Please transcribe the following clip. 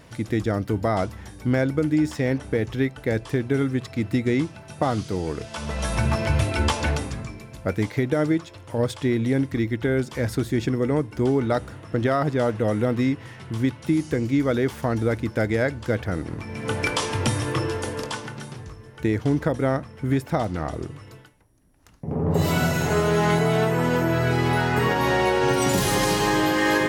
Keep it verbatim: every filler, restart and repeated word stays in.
ਕੀਤੇ ਜਾਣ ਤੋਂ ਬਾਅਦ ਮੈਲਬਨ ਦੀ ਸੇਂਟ ਪੈਟਰਿਕ ਕੈਥੇਡਰਲ ਵਿੱਚ ਕੀਤੀ ਗਈ ਭੰਨਤੋੜ। ਅਤੇ ਖੇਡਾਂ ਵਿੱਚ ਆਸਟ੍ਰੇਲੀਅਨ ਕ੍ਰਿਕਟਰਜ਼ ਐਸੋਸੀਏਸ਼ਨ ਵੱਲੋਂ ਦੋ ਲੱਖ ਪੰਜਾਹ ਹਜ਼ਾਰ ਡਾਲਰਾਂ ਦੀ ਵਿੱਤੀ ਤੰਗੀ ਵਾਲੇ ਫੰਡ ਦਾ ਕੀਤਾ ਗਿਆ ਗਠਨ। ਤੇ ਹੁਣ ਖਬਰਾਂ ਵਿਸਥਾਰ ਨਾਲ।